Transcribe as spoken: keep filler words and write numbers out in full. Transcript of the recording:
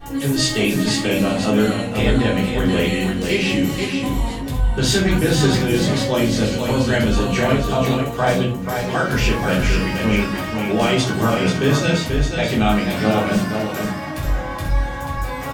in the state to spend on other pandemic-related issues. The Civic Business News explains that the program is a joint public-private partnership venture between Hawaii's Department of Business, Economic Development,